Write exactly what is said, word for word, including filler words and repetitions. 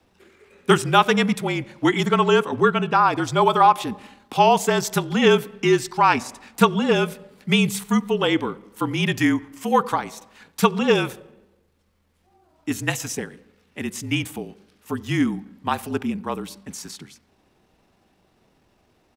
There's nothing in between. We're either going to live or we're going to die. There's no other option. Paul says to live is Christ. To live means fruitful labor for me to do for Christ. To live is necessary and it's needful for you, my Philippian brothers and sisters.